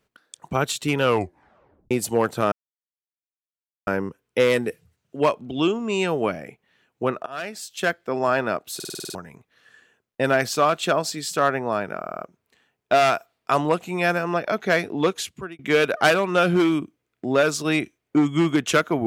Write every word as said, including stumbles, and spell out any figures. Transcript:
Pochettino needs more time. And what blew me away, when I checked the lineups this morning and I saw Chelsea's starting lineup, uh, I'm looking at it, I'm like, okay, looks pretty good. I don't know who Leslie Uguachukwu